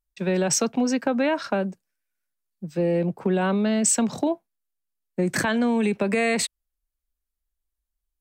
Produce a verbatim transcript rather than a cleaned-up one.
ולעשות מוזיקה ביחד. והם כולם שמחו. והתחלנו להיפגש.